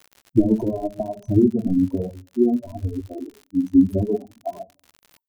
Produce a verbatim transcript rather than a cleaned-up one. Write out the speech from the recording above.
有個阿伯喺旺角窩打老道，唔見咗個銀包。